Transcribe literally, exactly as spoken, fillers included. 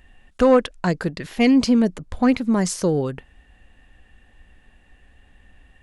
thought I could defend him at the point of my sword.